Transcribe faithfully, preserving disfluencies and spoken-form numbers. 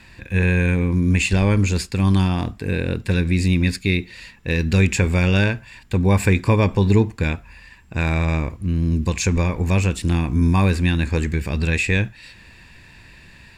Myślałem, że strona telewizji niemieckiej Deutsche Welle to była fejkowa podróbka, bo trzeba uważać na małe zmiany choćby w adresie.